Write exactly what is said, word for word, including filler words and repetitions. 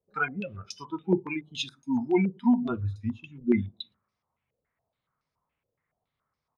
откровенно, что такую политическую волю трудно обеспечить в Гаити.